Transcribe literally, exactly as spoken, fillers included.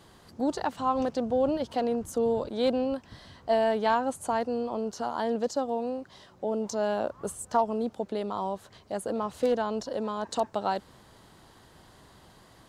Gute Erfahrung mit dem Boden. Ich kenne ihn zu jeden äh, Jahreszeiten und äh, allen Witterungen und äh, es tauchen nie Probleme auf. Er ist immer federnd, immer top bereit.